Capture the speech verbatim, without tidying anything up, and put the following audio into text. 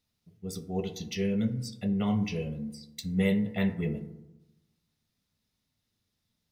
was awarded to Germans and non-Germans, to men and women.